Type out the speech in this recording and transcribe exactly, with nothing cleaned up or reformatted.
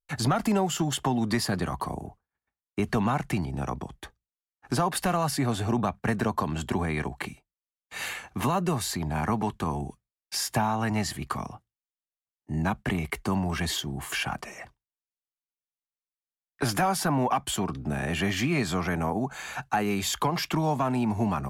S Martinou sú spolu desať rokov. Je to Martinin robot. Zaobstarala si ho zhruba pred rokom z druhej ruky. Vlado si na robotov stále nezvykol. Napriek tomu, že sú všade. Zdá sa mu absurdné, že žije so ženou a jej skonštruovaným humanoidom.